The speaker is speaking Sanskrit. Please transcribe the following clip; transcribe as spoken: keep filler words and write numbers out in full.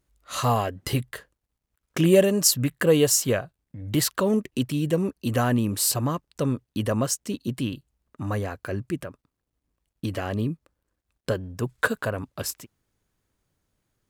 हा धिक्, क्लियरेन्स् विक्रयस्य डिस्कौण्ट् इतीदम् इदानीं समाप्तम् इदमस्ति इति मया कल्पितम्। इदानीं तत् दुःखकरम् अस्ति।